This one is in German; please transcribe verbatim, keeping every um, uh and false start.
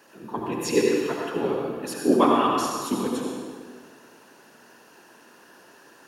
komplizierte Fraktur des Oberarms zugezogen.